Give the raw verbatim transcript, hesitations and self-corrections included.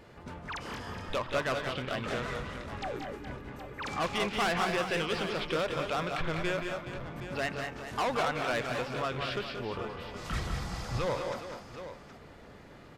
Doch, da gab es bestimmt einige. Auf jeden Fall haben wir jetzt seine Rüstung zerstört und damit können wir sein Auge angreifen, das nun mal geschützt wurde. So.